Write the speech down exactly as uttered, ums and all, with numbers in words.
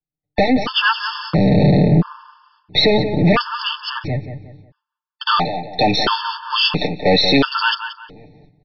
Там все в там красиво.